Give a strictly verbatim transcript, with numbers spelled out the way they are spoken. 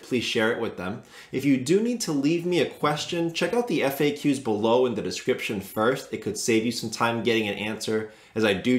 please share it with them. If you do need to leave me a question, check out the F A Qs below in the description first. It could save you some time getting an answer, as I do